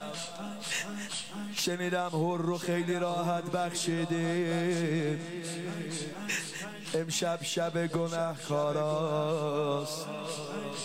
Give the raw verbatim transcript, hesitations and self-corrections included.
شنیدم هر رو خیلی راحت بخشیدی، امشب شب گناهکاراست.